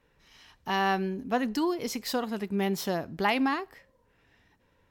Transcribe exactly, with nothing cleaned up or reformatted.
Um, wat ik doe is ik zorg dat ik mensen blij maak.